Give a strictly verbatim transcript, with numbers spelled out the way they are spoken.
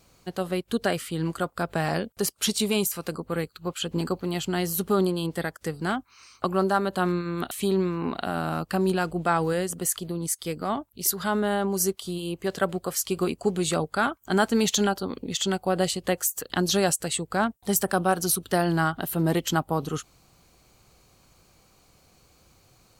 internetowej tutajfilm kropka pe el. To jest przeciwieństwo tego projektu poprzedniego, ponieważ ona jest zupełnie nieinteraktywna. Oglądamy tam film e, Kamila Gubały z Beskidu Niskiego i słuchamy muzyki Piotra Bukowskiego i Kuby Ziołka, a na tym jeszcze, na to, jeszcze nakłada się tekst Andrzeja Stasiuka. To jest taka bardzo subtelna, efemeryczna podróż.